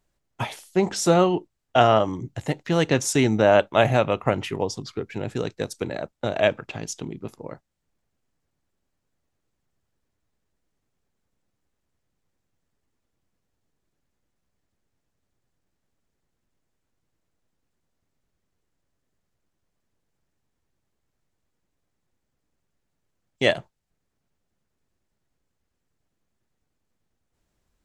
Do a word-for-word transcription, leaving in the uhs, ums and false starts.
I think so. Um, I think feel like I've seen that. I have a Crunchyroll subscription. I feel like that's been ad uh, advertised to me before. Yeah.